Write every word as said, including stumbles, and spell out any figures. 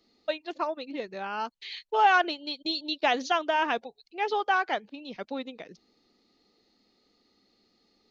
就超明显的啊。对啊，你你你你敢上，大家还不应该说大家敢拼，你还不一定敢上。